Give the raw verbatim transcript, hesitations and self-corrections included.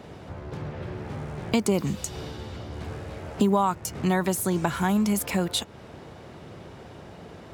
It didn't. He walked nervously behind his coach